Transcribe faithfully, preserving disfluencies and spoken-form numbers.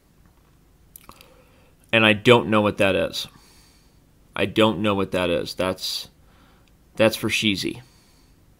And I don't know what that is. I don't know what that is. That's that's for Sheezy.